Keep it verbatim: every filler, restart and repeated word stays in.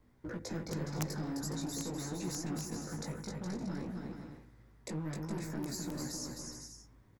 Protected at all times as you so see yourself protected by light, directly from the source.